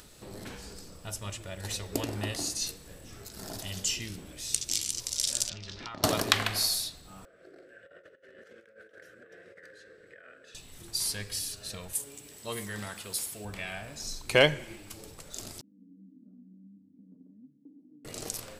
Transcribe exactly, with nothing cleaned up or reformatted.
That's much better. So one missed and twos. These are power weapons. Six. So Logan Grimnar kills four guys. Okay.